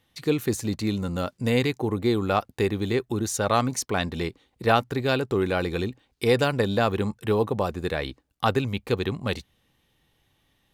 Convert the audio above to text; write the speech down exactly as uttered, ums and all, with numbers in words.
Surgical ഫെസിലിറ്റിയിൽ നിന്ന് നേരെ കുറുകെയുള്ള തെരുവിലെ ഒരു സെറാമിക്സ് പ്ലാന്റിലെ രാത്രികാല തൊഴിലാളികളിൽ ഏതാണ്ടെല്ലാവരും രോഗബാധിതരായി, അതിൽ മിക്കവരും മരിച്ചു.